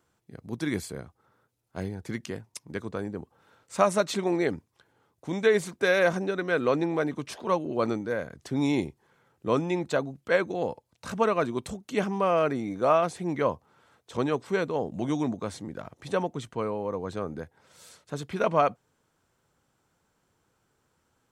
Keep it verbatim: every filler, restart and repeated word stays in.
못 드리겠어요. 아니, 드릴게. 내 것도 아닌데 뭐. 사사칠공님, 군대에 있을 때 한여름에 러닝만 입고 축구를 하고 왔는데 등이 러닝 자국 빼고 타버려가지고 토끼 한 마리가 생겨 저녁 후에도 목욕을 못 갔습니다. 피자 먹고 싶어요 라고 하셨는데, 사실 피자 밥